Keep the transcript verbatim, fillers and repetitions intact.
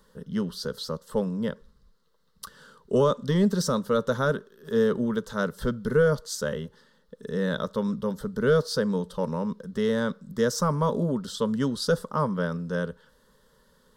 Josef satt fånge. Och det är ju intressant för att det här eh, ordet här förbröt sig, eh, att de, de förbröt sig mot honom. Det, det är samma ord som Josef använder